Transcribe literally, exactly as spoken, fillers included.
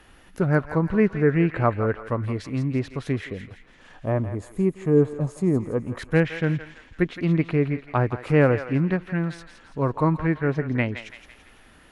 to have completely recovered from his indisposition, and his features assumed an expression which indicated either careless indifference or complete resignation.